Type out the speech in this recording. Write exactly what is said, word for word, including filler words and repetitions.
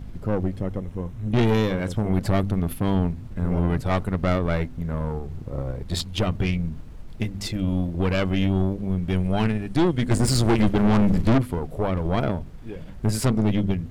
call we talked on the phone. Yeah, yeah, yeah. That's when we talked on the phone, and yeah. we were talking about like you know uh, just jumping into whatever you've been wanting to do, because this is what you've been wanting to do for quite a while. Yeah. This is something that you've been